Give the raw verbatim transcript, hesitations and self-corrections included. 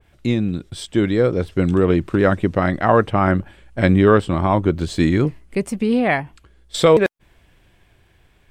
in studio. That's been really preoccupying our time and yours. Nahal, good to see you. Good to be here. So